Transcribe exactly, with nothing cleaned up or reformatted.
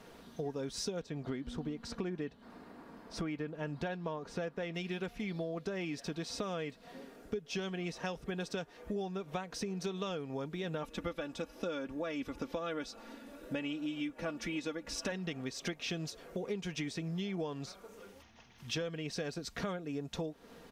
although certain groups will be excluded. Sweden and Denmark said they needed a few more days to decide, but Germany's health minister warned that vaccines alone won't be enough to prevent a third wave of the virus. Many E U countries are extending restrictions or introducing new ones. Germany says it's currently in talks